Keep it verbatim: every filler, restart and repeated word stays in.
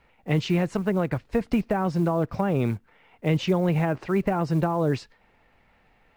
and she had something like a fifty thousand dollar claim, and she only had three thousand dollars